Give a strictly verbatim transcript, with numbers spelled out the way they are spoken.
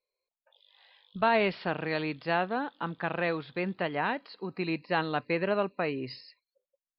Va ésser realitzada amb carreus ben tallats utilitzant la pedra del país.